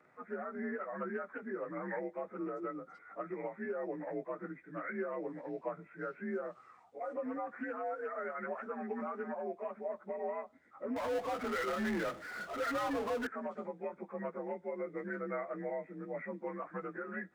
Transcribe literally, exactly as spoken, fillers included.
في هذه العمليات كثيرة من المعوقات الجغرافية والمعوقات الاجتماعية والمعوقات السياسية، وأيضا هناك فيها يعني واحدة من ضمن هذه المعوقات وأكبرها المعوقات الإعلامية. الإعلام الغربي كما تفضلت وكما تفضل زميلنا المراسل من واشنطن أحمد القرني